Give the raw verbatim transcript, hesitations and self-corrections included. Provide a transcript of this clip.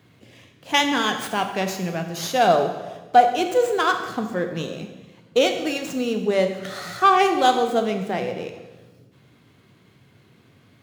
Cannot stop gushing about the show, but it does not comfort me. It leaves me with high levels of anxiety.